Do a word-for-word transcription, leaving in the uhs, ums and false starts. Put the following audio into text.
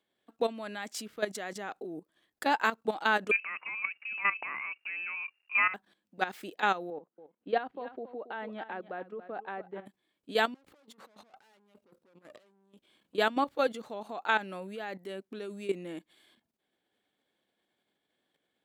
Akpɔ mɔ na tsi ƒe dzadza o, ke akpɔ aɖo gbafi awɔ. Ya ƒe ƒuƒu anye agbaɖoƒe ade. Yame ƒe dzixɔxɔ anye kpekpeme enyi. Yame ƒe dzixɔxɔ anɔ wuiade kple wuiene.